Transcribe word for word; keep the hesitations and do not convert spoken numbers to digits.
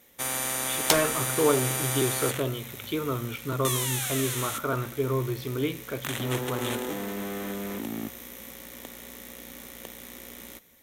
Считаем актуальной идею создания эффективного международного механизма охраны природы Земли как единой планеты.